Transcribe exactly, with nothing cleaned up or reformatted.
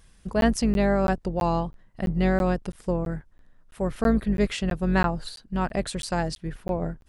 glancing narrow at the wall and narrow at the floor, for firm conviction of a mouse not exercised before.